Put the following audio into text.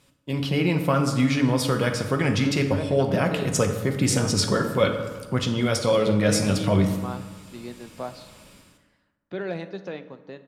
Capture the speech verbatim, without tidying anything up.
In Canadian funds, usually most of our decks, if we're going to G-tape a whole deck, it's like fifty cents a square foot, which in U S dollars, I'm guessing that's probably... Pero la gente está bien contenta.